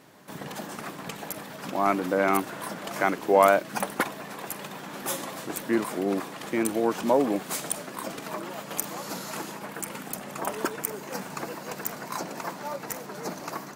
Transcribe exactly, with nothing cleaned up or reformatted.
Winding down, kind of quiet. This beautiful ten horse mogul.